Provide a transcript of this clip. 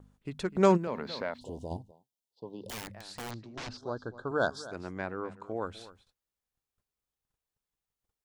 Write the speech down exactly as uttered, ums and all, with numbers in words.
He took no notice after that, till the act seemed less like a caress than a matter of course.